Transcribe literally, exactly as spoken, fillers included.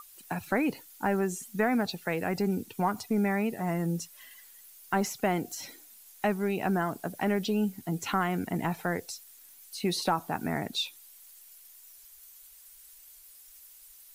afraid. I was very much afraid. I didn't want to be married, and I spent every amount of energy and time and effort to stop that marriage.